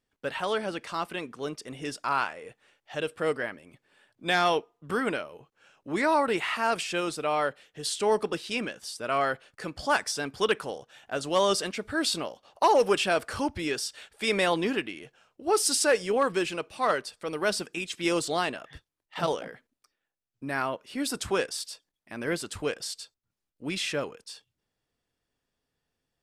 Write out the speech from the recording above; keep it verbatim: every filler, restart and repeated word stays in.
but Heller has a confident glint in his eye, head of programming. Now, Bruno, we already have shows that are historical behemoths, that are complex and political, as well as interpersonal, all of which have copious female nudity. What's to set your vision apart from the rest of H B O's lineup? Heller. Now, here's a twist, and there is a twist. We show it.